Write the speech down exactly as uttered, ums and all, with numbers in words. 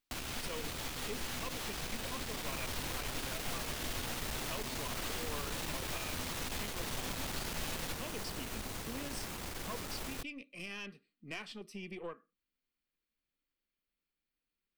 So, in publishing, you can also run up like uh, Elfswap or uh, Chamber of Commerce. Public speaking. Who is public speaking and national T V or